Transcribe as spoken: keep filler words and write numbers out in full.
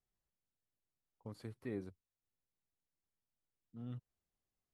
Com certeza. Hum.